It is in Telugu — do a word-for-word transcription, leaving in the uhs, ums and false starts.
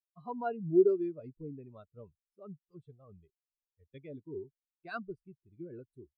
మహమ్మారి మూడో వేవ్ అయిపోయిందని మాత్రం సంతోషంగా ఉంది. ఎట్టకేలకు క్యాంపస్‌కి తిరిగి వెళ్ళొచ్చు.